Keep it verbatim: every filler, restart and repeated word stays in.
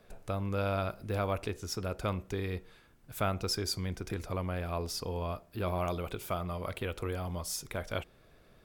Utan det, det har varit lite sådär töntig fantasy som inte tilltalar mig alls, och jag har aldrig varit ett fan av Akira Toriyamas karaktär.